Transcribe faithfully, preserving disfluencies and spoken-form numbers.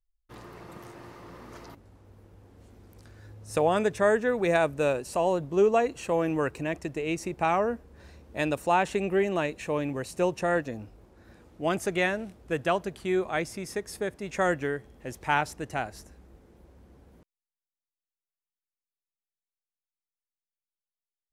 So on the charger, we have the solid blue light showing we're connected to A C power, and the flashing green light showing we're still charging. Once again, the Delta Q I C six fifty charger has passed the test.